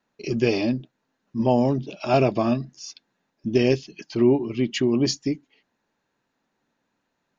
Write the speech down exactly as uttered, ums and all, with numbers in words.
He then mourned Aravan's death through ritualistic